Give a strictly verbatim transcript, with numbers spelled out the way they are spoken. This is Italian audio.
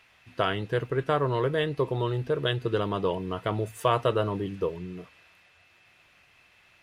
Interpretarono l'evento come un intervento della Madonna camuffata da nobildonna.